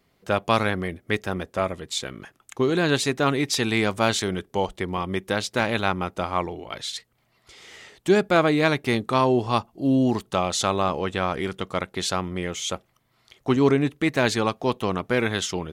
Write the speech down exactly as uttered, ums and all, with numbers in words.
paremmin, mitä me tarvitsemme, kun yleensä sitä on itse liian väsynyt pohtimaan, mitä sitä elämältä haluaisi. Työpäivän jälkeen kauha uurtaa salaojaa irtokarkkisammiossa, kun juuri nyt pitäisi olla kotona perhesuunnitelmien